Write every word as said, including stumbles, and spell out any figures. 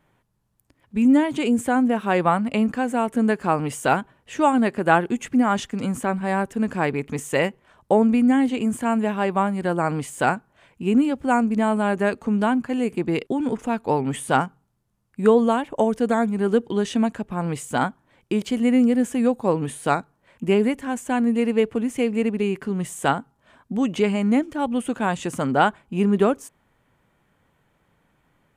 Binlerce insan ve hayvan enkaz altında kalmışsa, şu ana kadar üç bine aşkın insan hayatını kaybetmişse, on binlerce insan ve hayvan yaralanmışsa, yeni yapılan binalarda kumdan kale gibi un ufak olmuşsa, yollar ortadan yarılıp ulaşıma kapanmışsa, ilçelerin yarısı yok olmuşsa, devlet hastaneleri ve polis evleri bile yıkılmışsa, bu cehennem tablosu karşısında yirmi dört